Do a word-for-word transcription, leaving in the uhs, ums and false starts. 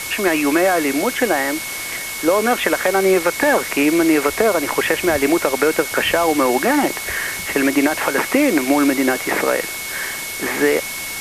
מאיומי האלימות שלהם, לא אומר שלכן אני אוותר, כי אם אני אוותר אני חושש מאלימות הרבה יותר קשה ומאורגנת של מדינת פלסטין מול מדינת ישראל. זה